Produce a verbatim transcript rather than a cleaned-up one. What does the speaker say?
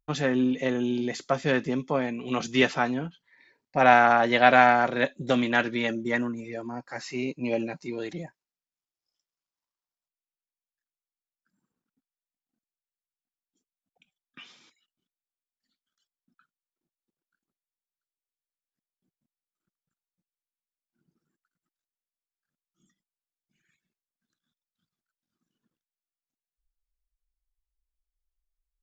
el, el espacio de tiempo en unos diez años para llegar a re- dominar bien, bien un idioma, casi nivel nativo, diría.